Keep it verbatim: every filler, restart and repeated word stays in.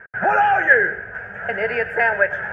What are you? An idiot sandwich.